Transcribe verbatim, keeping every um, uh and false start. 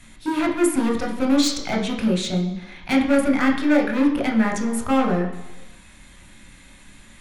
He had received a finished education, and was an accurate Greek and Latin scholar.